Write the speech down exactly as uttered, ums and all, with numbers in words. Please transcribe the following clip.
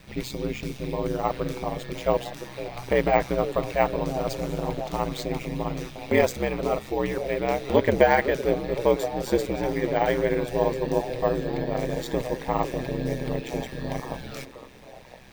P solution can lower your operating costs, which helps pay back the upfront capital investment and over time saves you money. We estimated about a four-year payback. Looking back at the, the folks, the systems that we evaluated as well as the local partners that we evaluated, I still feel confident that we made the right choice for the long run.